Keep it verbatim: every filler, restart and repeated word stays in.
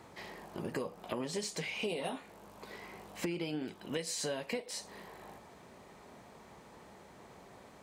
And we've got a resistor here feeding this circuit,